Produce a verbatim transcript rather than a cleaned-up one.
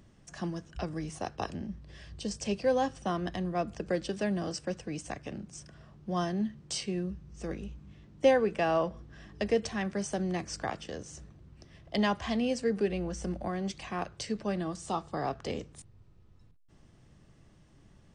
come with a reset button. Just take your left thumb and rub the bridge of their nose for three seconds. One, two, three. There we go. A good time for some neck scratches. And now Penny is rebooting with some Orange Cat two point oh software updates.